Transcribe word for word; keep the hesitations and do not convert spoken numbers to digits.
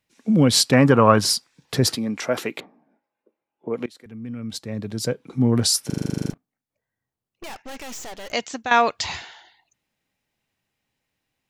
almost standardise testing in traffic, or at least get a minimum standard. Is that more or less the... Yeah, like I said, it's about